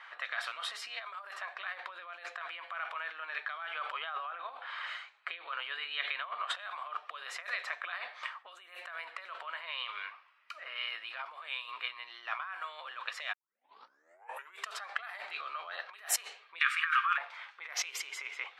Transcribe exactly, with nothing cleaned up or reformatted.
En este caso, no sé si a lo mejor este anclaje puede valer también para ponerlo en el caballo apoyado o algo, que bueno, yo diría que no, no sé, a lo mejor puede ser este anclaje, o directamente lo pones en, eh, digamos, en, en la mano o en lo que sea. He visto este anclaje, digo, no vaya, mira, sí, mira, fijaros, vale, mira, sí, sí, sí, sí,